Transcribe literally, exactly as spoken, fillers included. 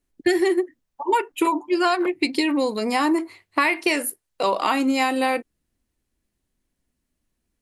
Ama çok güzel bir fikir buldun. Yani herkes o aynı yerlerde